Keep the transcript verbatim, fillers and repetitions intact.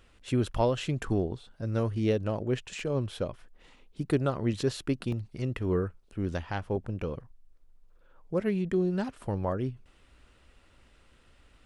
She was polishing tools, and though he had not wished to show himself, he could not resist speaking into her through the half-open door. "What are you doing that for, Marty?"